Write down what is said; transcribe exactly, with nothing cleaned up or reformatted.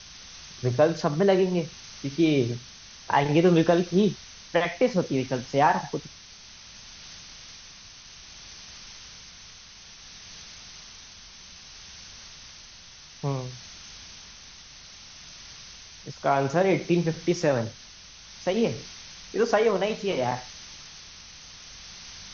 विकल्प सब में लगेंगे क्योंकि आएंगे तो विकल्प ही। प्रैक्टिस होती है विकल्प से यार कुछ। हम्म। इसका आंसर एटीन फिफ्टी सेवन। सही है। ये तो सही होना ही चाहिए यार।